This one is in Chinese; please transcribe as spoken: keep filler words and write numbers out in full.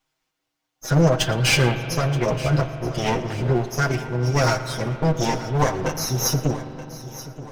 曾有尝试将有关的蝴蝶引入加利福尼亚甜蝴蝶很晚的栖息地。